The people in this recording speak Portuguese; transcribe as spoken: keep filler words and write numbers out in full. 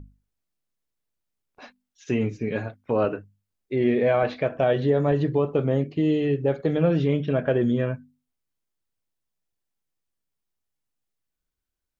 Sim, sim, é foda. E eu acho que a tarde é mais de boa também, que deve ter menos gente na academia, né?